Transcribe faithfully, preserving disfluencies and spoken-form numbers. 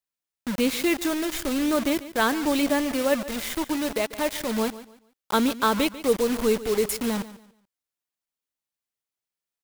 দেশের জন্য সৈন্যদের প্রাণ বলিদান দেওয়ার দৃশ্যগুলো দেখার সময় আমি আবেগপ্রবণ হয়ে পড়েছিলাম।